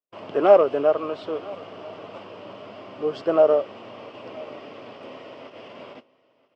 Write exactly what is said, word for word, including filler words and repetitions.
Denaro, denaro nasi. Bos denaro.